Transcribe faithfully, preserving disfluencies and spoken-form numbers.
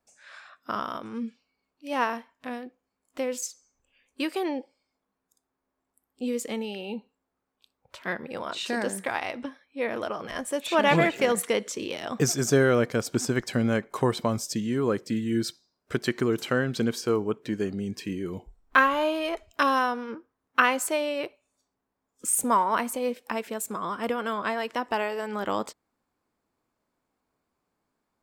Um, yeah, uh, there's, you can use any term you want sure. to describe your littleness. It's sure, whatever sure. feels good to you. Is is there like a specific term that corresponds to you? Like, do you use particular terms? And if so, what do they mean to you? I, um, I say small. I say I feel small. I don't know. I like that better than little.